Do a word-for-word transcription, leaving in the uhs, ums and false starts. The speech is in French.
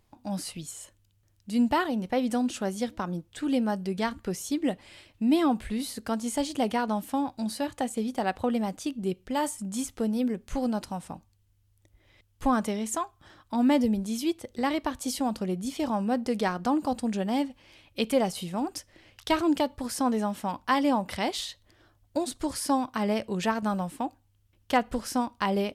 en Suisse. D'une part, il n'est pas évident de choisir parmi tous les modes de garde possibles, mais en plus, quand il s'agit de la garde enfant, on se heurte assez vite à la problématique des places disponibles pour notre enfant. Point intéressant, en mai deux mille dix-huit, la répartition entre les différents modes de garde dans le canton de Genève était la suivante. quarante-quatre pour cent des enfants allaient en crèche, onze pour cent allaient au jardin d'enfants, quatre pour cent allaient